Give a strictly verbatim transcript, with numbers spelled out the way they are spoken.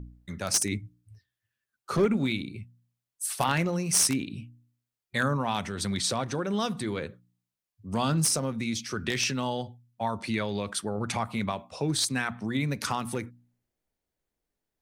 Dusty, could we finally see Aaron Rodgers, and we saw Jordan Love do it, run some of these traditional R P O looks where we're talking about post-snap, reading the conflict